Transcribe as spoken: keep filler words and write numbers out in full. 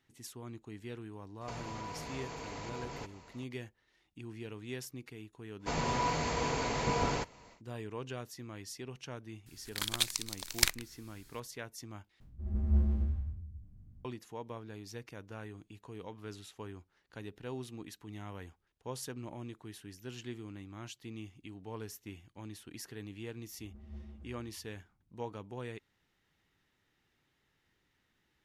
Ti su oni koji vjeruju u Allaha i u svijet, i u meleke, i u knjige, i u vjerovjesnike, i koji od daju rođacima i siročadi, i siromasima, i putnicima, i prosjacima. Molitvu obavljaju, zekat daju i koji obvezu svoju, kad je preuzmu, ispunjavaju. Posebno oni koji su izdržljivi u neimaštini i u bolesti, oni su iskreni vjernici i oni se Boga boje.